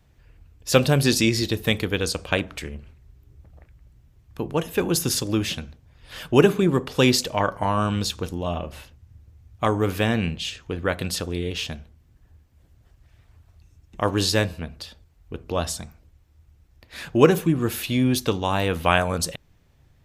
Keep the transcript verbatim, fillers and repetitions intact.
Sometimes it's easy to think of it as a pipe dream. But what if it was the solution? What if we replaced our arms with love, our revenge with reconciliation, our resentment with blessing? What if we refused the lie of violence